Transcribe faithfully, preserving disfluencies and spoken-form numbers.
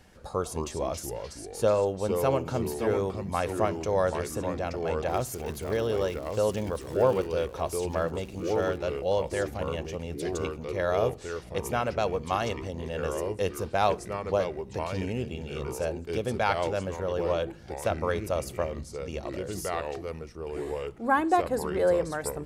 person, person to us. To us. So when so someone comes so through comes my front door, they're sitting down at my desk, it's really like desk. building rapport really with the customer, making sure that all of their financial needs are taken care of. It's not about what my opinion is, it's about it's what, what the community needs, and giving back to them is really what separates us from the others. Giving back to them is really what Rhinebeck has really immersed them